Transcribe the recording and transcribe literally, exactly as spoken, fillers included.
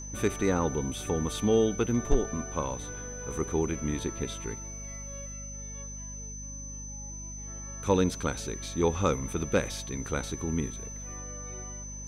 fifty albums form a small but important part of recorded music history. Collins Classics, your home for the best in classical music.